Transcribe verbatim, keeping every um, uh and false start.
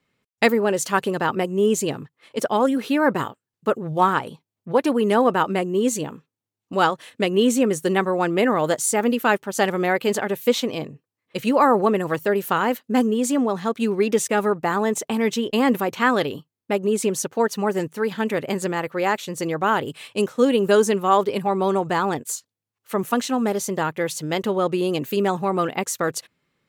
Everyone is talking about magnesium. It's all you hear about. But why? What do we know about magnesium? Well, magnesium is the number one mineral that seventy-five percent of Americans are deficient in. If you are a woman over thirty-five, magnesium will help you rediscover balance, energy, and vitality. Magnesium supports more than three hundred enzymatic reactions in your body, including those involved in hormonal balance. From functional medicine doctors to mental well-being and female hormone experts,